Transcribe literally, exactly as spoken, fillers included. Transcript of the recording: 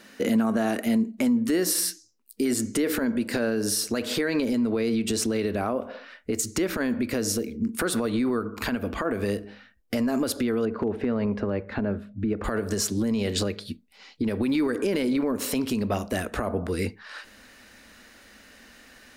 and all that. And, and this is different because, like, hearing it in the way you just laid it out, it's different because, like, first of all, you were kind of a part of it. And that must be a really cool feeling to, like, kind of be a part of this lineage. Like, you, you know, when you were in it, you weren't thinking about that probably.